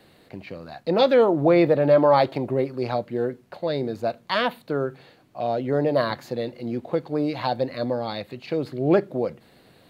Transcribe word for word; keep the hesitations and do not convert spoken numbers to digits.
can show that. Another way that an M R I can greatly help your claim is that after uh, you're in an accident and you quickly have an M R I, if it shows liquid